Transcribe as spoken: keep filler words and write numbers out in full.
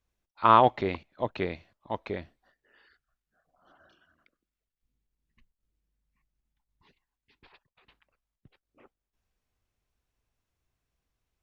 Ah, ok, ok, ok.